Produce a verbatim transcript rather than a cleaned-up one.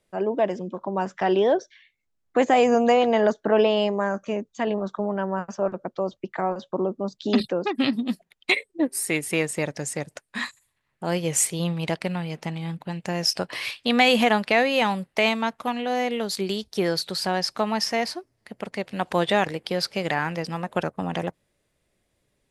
a lugares un poco más cálidos, pues ahí es donde vienen los problemas, que salimos como una mazorca, todos picados por los mosquitos. Sí, sí, es cierto, es cierto. Oye, sí, mira que no había tenido en cuenta esto. Y me dijeron que había un tema con lo de los líquidos. ¿Tú sabes cómo es eso? Que porque no puedo llevar líquidos que grandes, no me acuerdo cómo era la...